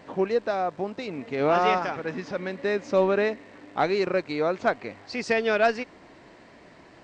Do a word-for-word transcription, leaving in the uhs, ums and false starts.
Julieta Puntín, que va precisamente sobre Aguirre, que iba al saque. Sí, señor, allí